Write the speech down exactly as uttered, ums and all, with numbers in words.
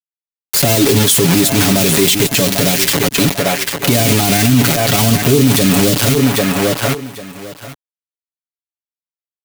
साल उन्नीस सौ बीस में हमारे देश के चौथे राष्ट्रपति के आर नारायणन का त्रावणकोर में जन्म हुआ था जन्म हुआ था